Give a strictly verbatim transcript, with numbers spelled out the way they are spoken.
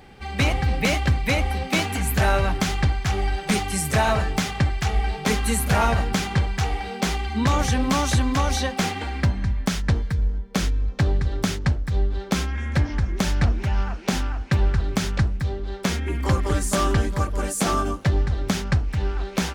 Biti zdrava, biti zdrava, biti zdrava. Može, može, može. Il corpo è sano, il corpo è sano.